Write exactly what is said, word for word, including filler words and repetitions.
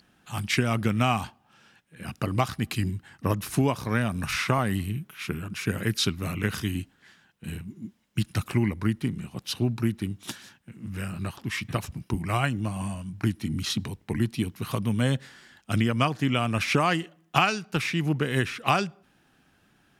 אנשי ההגנה, הפלמחניקים, רדפו אחרי אנשי, כשאנשי האצ"ל והלח"י התנכלו לבריטים, רצחו בריטים, ואנחנו שיתפנו פעולה עם הבריטים מסיבות פוליטיות וכדומה. אני אמרתי לאנשי, אל תשיבו באש, אל